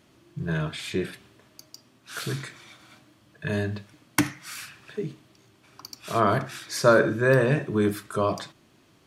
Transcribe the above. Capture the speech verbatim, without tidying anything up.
Now shift, click, and P. Alright, so there we've got